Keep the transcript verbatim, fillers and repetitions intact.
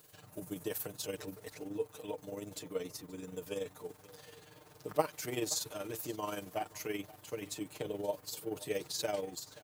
will be different, so it'll it'll look a lot more integrated within the vehicle. The battery is a lithium-ion battery, twenty-two kilowatts, forty-eight cells,